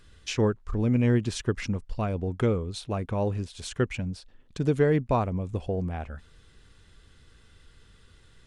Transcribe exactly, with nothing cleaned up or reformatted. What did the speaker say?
Short preliminary description of Pliable goes, like all his descriptions, to the very bottom of the whole matter.